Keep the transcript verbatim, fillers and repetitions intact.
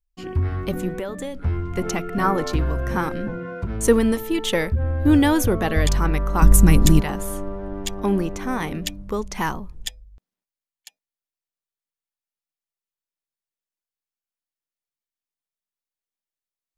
If you build it, the technology will come. So in the future, who knows where better atomic clocks might lead us? Only time will tell.